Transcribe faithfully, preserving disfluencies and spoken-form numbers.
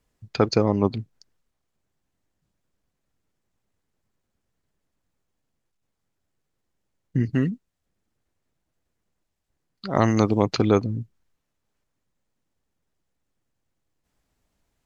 Tabii tabii anladım. Hı hı. Anladım, hatırladım.